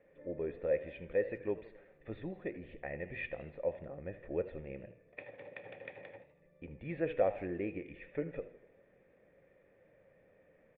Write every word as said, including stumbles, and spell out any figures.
Oberösterreichischen Presseclubs versuche ich eine Bestandsaufnahme vorzunehmen. In dieser Staffel lege ich fünf